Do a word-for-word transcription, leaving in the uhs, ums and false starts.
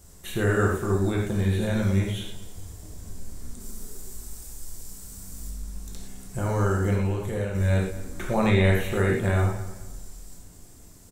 Share for whipping his enemies. Now we're going to look at him at twenty x right now.